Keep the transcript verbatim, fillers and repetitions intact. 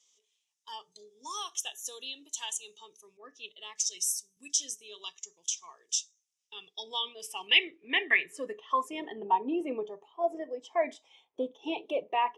uh, blocks that sodium-potassium pump from working, it actually switches the electrical charge um, along the cell mem- membrane. So the calcium and the magnesium, which are positively charged, they can't get back